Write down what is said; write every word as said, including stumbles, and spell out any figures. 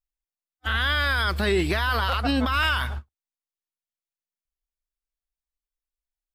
À, thì ra là anh ba.